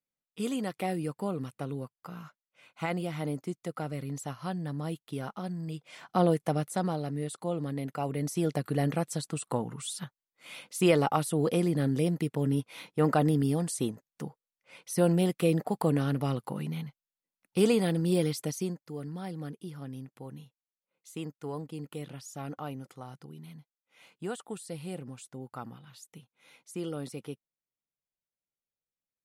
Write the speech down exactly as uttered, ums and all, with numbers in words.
Elina käy jo kolmatta luokkaa. Hän ja hänen tyttökaverinsa Hanna, Maikki ja Anni aloittavat samalla myös kolmannen kauden Siltakylän ratsastuskoulussa. Siellä asuu Elinan lempiponi, jonka nimi on Sinttu. Se on melkein kokonaan valkoinen. Elinan mielestä Sinttu on maailman ihanin poni. Sinttu onkin kerrassaan ainutlaatuinen. Joskus se hermostuu kamalasti. Silloin se ke-